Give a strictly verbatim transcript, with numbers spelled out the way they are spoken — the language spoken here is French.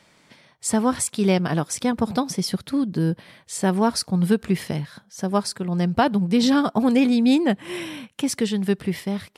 Savoir ce qu'il aime. Alors, ce qui est important, c'est surtout de savoir ce qu'on ne veut plus faire, savoir ce que l'on n'aime pas. Donc déjà, on élimine qu'est-ce que je ne veux plus faire,